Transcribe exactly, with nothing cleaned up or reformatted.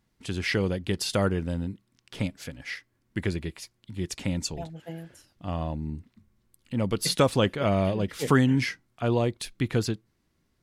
which is a show that gets started and then can't finish because it gets it gets canceled. Um, you know, but stuff like uh, like Fringe, I liked because it